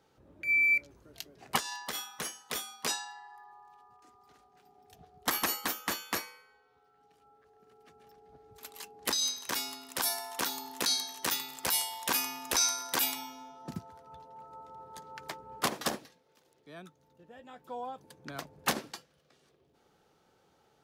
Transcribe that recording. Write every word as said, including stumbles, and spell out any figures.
Ben? Did that not go up? No.